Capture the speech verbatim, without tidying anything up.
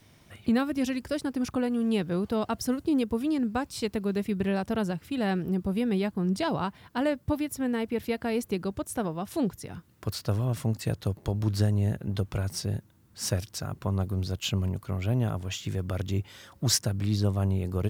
I nawet jeżeli ktoś na tym szkoleniu nie był, to absolutnie nie powinien bać się tego defibrylatora. Za chwilę powiemy, jak on działa, ale powiedzmy najpierw, jaka jest jego podstawowa funkcja. Podstawowa funkcja to pobudzenie do pracy serca po nagłym zatrzymaniu krążenia, a właściwie bardziej ustabilizowanie jego